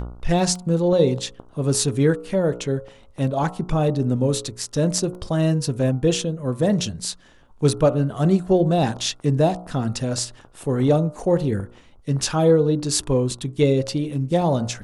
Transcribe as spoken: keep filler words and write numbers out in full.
past middle age, of a severe character, and occupied in the most extensive plans of ambition or vengeance, was but an unequal match in that contest for a young courtier entirely disposed to gaiety and gallantry.